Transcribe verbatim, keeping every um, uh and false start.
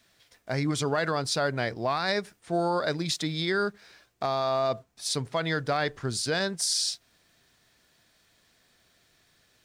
Uh, he was a writer on Saturday Night Live for at least a year. Uh, Some Funny or Die Presents.